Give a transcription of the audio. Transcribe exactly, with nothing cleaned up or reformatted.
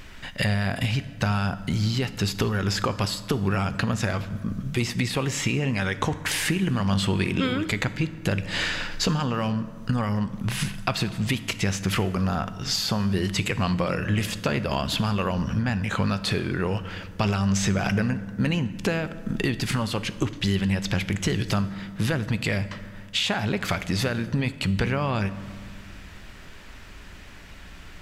Eh, hitta jättestora eller skapa stora, kan man säga, visualiseringar eller kortfilmer om man så vill, mm. olika kapitel som handlar om några av de absolut viktigaste frågorna som vi tycker att man bör lyfta idag, som handlar om människa och natur och balans i världen, men, men inte utifrån någon sorts uppgivenhetsperspektiv, utan väldigt mycket kärlek faktiskt, väldigt mycket berör